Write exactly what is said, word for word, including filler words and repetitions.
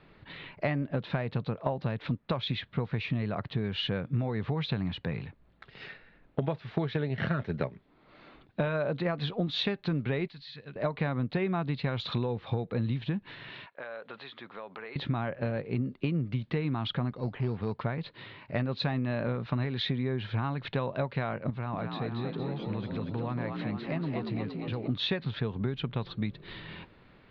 En het feit dat er altijd fantastische professionele acteurs uh, mooie voorstellingen spelen. Om wat voor voorstellingen gaat het dan? Uh, het, ja, het is ontzettend breed. Het is, elk jaar hebben we een thema. Dit jaar is het geloof, hoop en liefde. Uh, dat is natuurlijk wel breed, maar uh, in, in die thema's kan ik ook heel veel kwijt. En dat zijn uh, van hele serieuze verhalen. Ik vertel elk jaar een verhaal uit de Tweede Wereldoorlog, omdat ik dat belangrijk vind. En omdat hier zo ontzettend veel gebeurt op dat gebied.